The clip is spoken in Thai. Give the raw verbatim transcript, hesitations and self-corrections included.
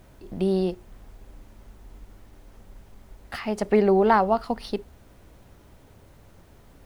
ดีใครจะไปรู้ล่ะว่าเขาคิด